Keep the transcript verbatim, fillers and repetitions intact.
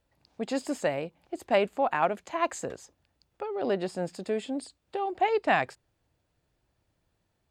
which is to say it's paid for out of taxes. But religious institutions don't pay tax.